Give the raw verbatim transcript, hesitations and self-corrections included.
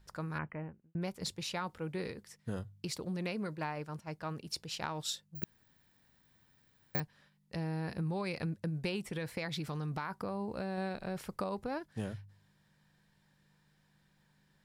kan maken met een speciaal product, ja. is de ondernemer blij, want hij kan iets speciaals bieden. Uh, een mooie, een, een betere versie van een bako uh, uh, verkopen. Ja.